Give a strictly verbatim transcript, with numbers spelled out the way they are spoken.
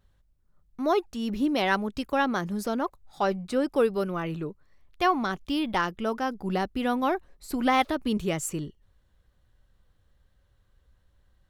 মই টিভি মেৰামতি কৰা মানুহজনক সহ্যই কৰিব নোৱাৰিলোঁ। তেওঁ মাটিৰ দাগ লগা গোলাপী ৰঙৰ চোলা এটা পিন্ধি আছিল।